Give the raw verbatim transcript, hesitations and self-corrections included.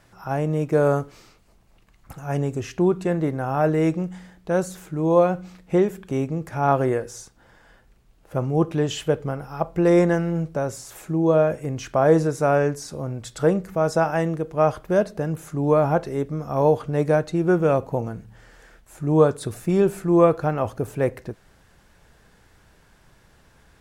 einige, einige Studien, die nahelegen, dass Fluor hilft gegen Karies. Vermutlich wird man ablehnen, dass Fluor in Speisesalz und Trinkwasser eingebracht wird, denn Fluor hat eben auch negative Wirkungen. Fluor, zu viel Fluor kann auch gefleckte